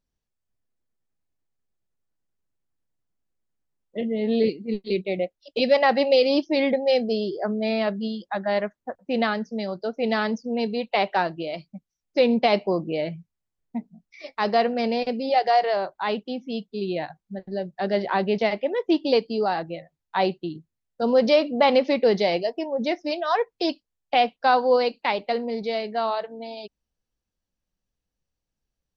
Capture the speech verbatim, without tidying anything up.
Related है। Even अभी मेरी फील्ड में भी, मैं अभी अगर फिनांस में हूँ तो फिनांस में भी टेक आ गया है, फिनटेक हो गया है। अगर मैंने भी अगर आईटी सीख लिया, मतलब अगर आगे जाके मैं सीख लेती हूँ आगे आईटी, तो मुझे एक बेनिफिट हो जाएगा कि मुझे फिन और टेक टेक का वो एक टाइटल मिल जाएगा, और मैं